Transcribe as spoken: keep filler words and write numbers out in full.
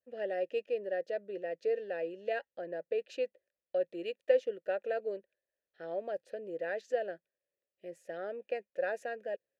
भलायकी केंद्राच्या बिलाचेर लायिल्ल्या अनपेक्षीत अतिरिक्त शुल्काक लागून हांव मातसो निराश जालां. हें सामकें त्रासांत घाल